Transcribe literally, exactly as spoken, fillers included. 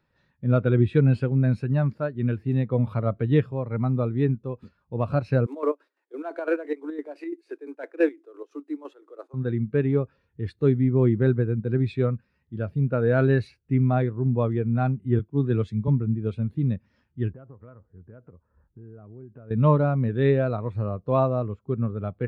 En la televisión en Segunda Enseñanza y en el cine con Jarapellejo, Remando al viento o Bajarse al Moro, en una carrera que incluye casi setenta créditos, los últimos El corazón del imperio, Estoy vivo y Velvet en televisión, y la cinta de Alex, Tim May, Rumbo a Vietnam y El club de los incomprendidos en cine. Y el teatro, claro, el teatro. La vuelta de Nora, Medea, La rosa tatuada, Los cuernos de la peste.